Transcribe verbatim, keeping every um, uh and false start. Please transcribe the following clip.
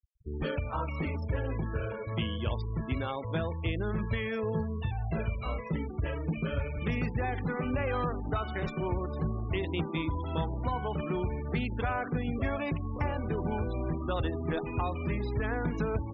De assistenten. Die jast die naald wel in een wiel. De assistenten. Die zegt er nee hoor, dat is geen sport. Is niet vies van vlas of bloed. Wie draagt een jurk en de hoed? Dat is de assistente.